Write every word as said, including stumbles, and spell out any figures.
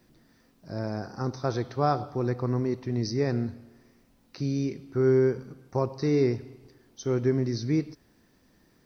euh, une trajectoire pour l'économie tunisienne qui peut porter sur le deux mille dix-huit